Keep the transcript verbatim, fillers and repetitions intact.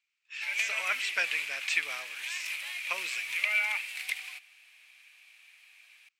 So I'm spending that two hours posing.